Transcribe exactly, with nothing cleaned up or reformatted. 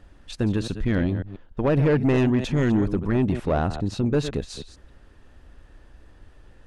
Them disappearing, the white-haired man returned with a brandy flask and some biscuits.